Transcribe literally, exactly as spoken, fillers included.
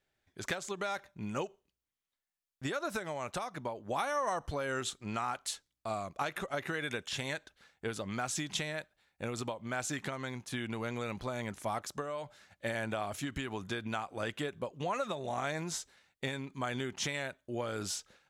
Is Kessler back? Nope. The other thing I want to talk about, why are our players not... Um, I, I created a chant. It was a Messi chant, and it was about Messi coming to New England and playing in Foxborough, and uh, a few people did not like it. But one of the lines in my new chant was